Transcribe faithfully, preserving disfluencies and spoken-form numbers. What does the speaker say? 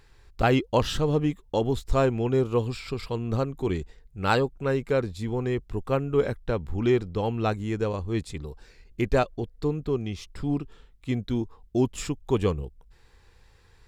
তাই অস্বাভাবিক অবস্থায় মনের রহস্য সন্ধান করে নায়ক নায়িকার জীবনে প্রকাণ্ড একটা ভুলের দম লাগিয়ে দেওয়া হয়েছিল। এটা অত্যন্ত নিষ্ঠুর কিন্তু ঔৎসুক্যজনক